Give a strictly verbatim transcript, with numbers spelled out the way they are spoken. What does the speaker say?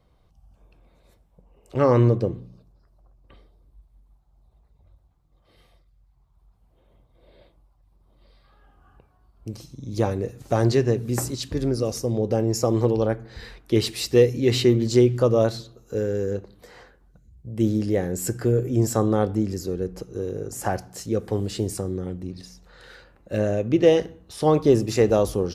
Ha, anladım. Yani bence de biz hiçbirimiz aslında modern insanlar olarak geçmişte yaşayabileceği kadar e, değil, yani sıkı insanlar değiliz, öyle e, sert yapılmış insanlar değiliz. E, bir de son kez bir şey daha soracağım.